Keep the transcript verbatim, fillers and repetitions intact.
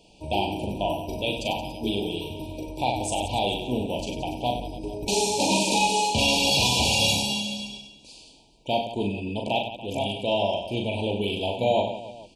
ตามคำตอบได้จาก วี โอ เอ ภาคภาษาไทยกรุงวอชิงตันครับครับคุณนพรัตน์วันนี้ก็คืนวันฮาโลวีนแล้วก็